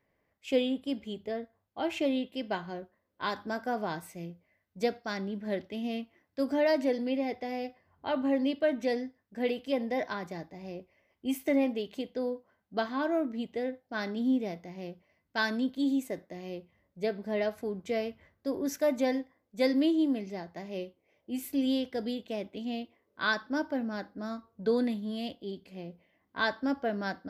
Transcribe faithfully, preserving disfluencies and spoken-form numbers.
शरीर के भीतर और शरीर के बाहर आत्मा का वास है। जब पानी भरते हैं तो घड़ा जल में रहता है और भरने पर जल घड़े के अंदर आ जाता है। इस तरह देखें तो बाहर और भीतर पानी ही रहता है, पानी की ही सत्ता है। जब घड़ा फूट जाए तो उसका जल जल में ही मिल जाता है। इसलिए कबीर कहते हैं, आत्मा परमात्मा दो नहीं है, एक है। आत्मा परमात्मा